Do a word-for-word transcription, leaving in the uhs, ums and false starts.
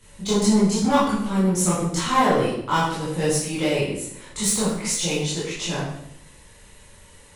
The gentleman did not confine himself entirely, after the first few days, to stock exchange literature.